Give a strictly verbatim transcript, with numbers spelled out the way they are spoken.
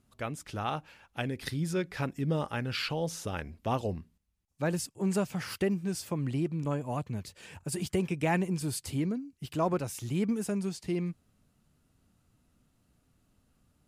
Ganz klar, eine Krise kann immer eine Chance sein. Warum? Weil es unser Verständnis vom Leben neu ordnet. Also ich denke gerne in Systemen. Ich glaube, das Leben ist ein System.